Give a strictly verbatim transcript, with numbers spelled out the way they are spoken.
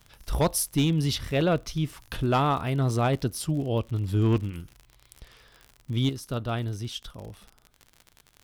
trotzdem sich relativ klar einer Seite zuordnen würden. Wie ist da deine Sicht drauf?